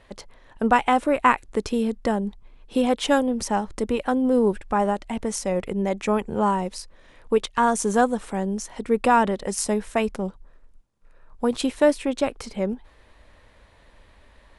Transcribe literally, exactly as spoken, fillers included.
and by every act that he had done, he had shown himself to be unmoved by that episode in their joint lives, which Alice's other friends had regarded as so fatal. When she first rejected him,